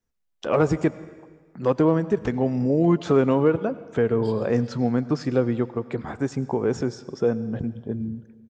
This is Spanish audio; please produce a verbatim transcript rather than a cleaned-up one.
Ahora sí que no te voy a mentir, tengo mucho de no verla, pero en su momento sí la vi yo creo que más de cinco veces, o sea, en, en- en